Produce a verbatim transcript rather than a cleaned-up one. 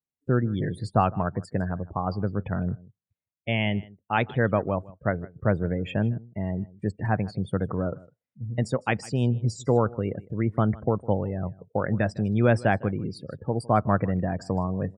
thirty years, the stock market's going to have a positive return. And I care about wealth pres preservation and just having some sort of growth. And so I've seen historically a three-fund portfolio or investing in U S equities or a total stock market index along with